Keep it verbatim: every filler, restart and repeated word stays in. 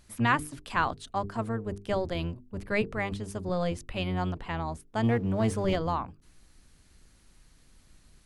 This massive couch, all covered with gilding, with great branches of lilies painted on the panels, thundered noisily along.